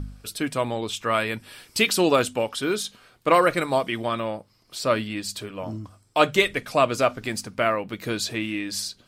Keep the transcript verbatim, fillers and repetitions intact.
two-time All-Australian, ticks all those boxes, but I reckon it might be one or so years too long. Mm. I get the club is up against a barrel because he is